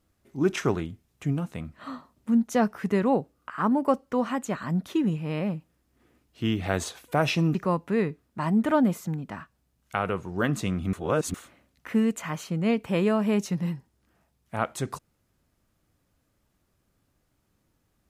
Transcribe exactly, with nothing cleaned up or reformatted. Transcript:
literally do nothing. 문자 그대로 아무것도 하지 않기 위해 He has fashioned 직업을 만들어냈습니다. Out of renting him for us. 그 자신을 대여해주는 out to